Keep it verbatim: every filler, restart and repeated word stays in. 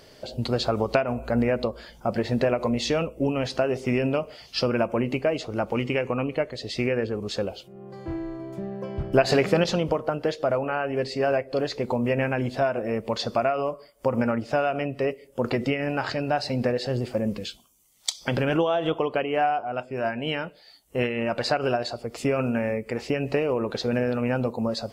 Entonces, al votar a un candidato a presidente de la Comisión, uno está decidiendo sobre la política y sobre la política económica que se sigue desde Bruselas. Las elecciones son importantes para una diversidad de actores que conviene analizar eh, por separado, pormenorizadamente, porque tienen agendas e intereses diferentes. En primer lugar, yo colocaría a la ciudadanía, eh, a pesar de la desafección eh, creciente o lo que se viene denominando como desafección